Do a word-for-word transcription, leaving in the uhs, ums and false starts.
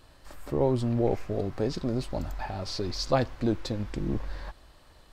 Frozen Waterfall. Basically this one has a slight blue tint to